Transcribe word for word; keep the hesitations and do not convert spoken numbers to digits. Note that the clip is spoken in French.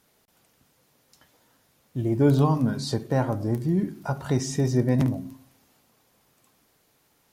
Les deux hommes se perdent de vue après ces événements.